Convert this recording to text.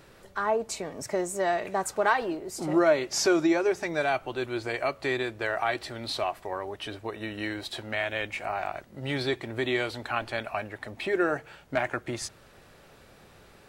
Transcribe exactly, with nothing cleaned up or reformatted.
iTunes, because uh, that's what I used. Right. So the other thing that Apple did was they updated their iTunes software, which is what you use to manage uh, music and videos and content on your computer, Mac or P C.